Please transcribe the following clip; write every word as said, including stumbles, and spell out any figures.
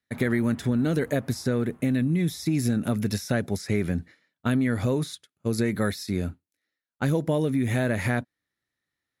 Back everyone to another episode in a new season of the Disciples Haven. I'm your host, Jose Garcia. I hope all of you had a happy